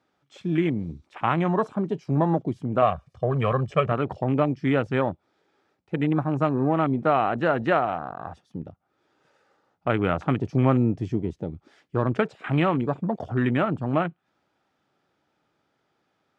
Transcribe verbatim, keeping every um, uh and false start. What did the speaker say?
칠님, 장염으로 삼 일째 죽만 먹고 있습니다. 더운 여름철 다들 건강 주의하세요. 테디님 항상 응원합니다. 아자아자 하셨습니다. 아이고야, 삼 일째 죽만 드시고 계시다고요. 여름철 장염 이거 한번 걸리면 정말